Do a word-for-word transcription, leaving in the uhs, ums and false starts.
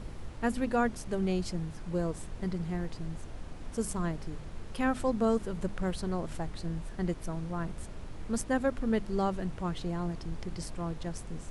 As regards donations, wills, and inheritance, society, careful both of the personal affections and its own rights, must never permit love and partiality to destroy justice.